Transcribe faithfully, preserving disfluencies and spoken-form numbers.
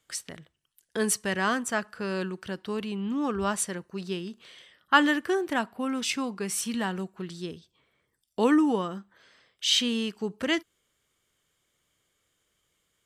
Axtel, în speranța că lucrătorii nu o luaseră cu ei, alergă într-acolo și o găsi la locul ei. O luă și cu preț